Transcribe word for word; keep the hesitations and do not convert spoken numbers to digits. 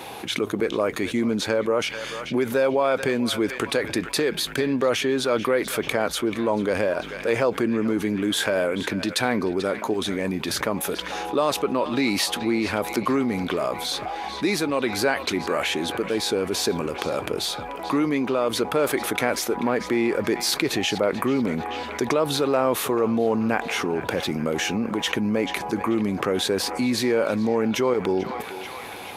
which look a bit like a human's hairbrush, with their wire pins with protected tips. Pin brushes are great for cats with longer hair. They help in removing loose hair and can detangle without causing any discomfort. Last but not least, we have the grooming gloves. These are not exactly brushes, but they serve a similar purpose. Grooming gloves are perfect for cats that might be a bit skittish about grooming. The gloves allow for a more natural petting motion, which can make the grooming process easier and more enjoyable.